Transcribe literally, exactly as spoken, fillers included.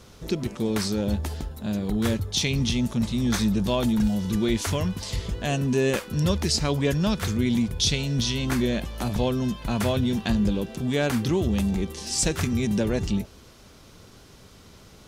because uh, uh, we are changing continuously the volume of the waveform, and uh, notice how we are not really changing uh, a volume a volume envelope. We are drawing it, setting it directly.